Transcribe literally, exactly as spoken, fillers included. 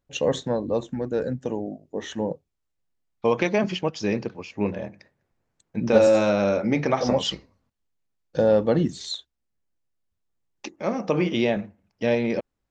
ماتش ارسنال ده اسمه إيه ده، انتر وبرشلونه. هو كده كده مفيش ماتش زي انتر برشلونه يعني. انت بس مين كان احسن ماتش. اصلا؟ آه باريس. اه طبيعي يعني. يعني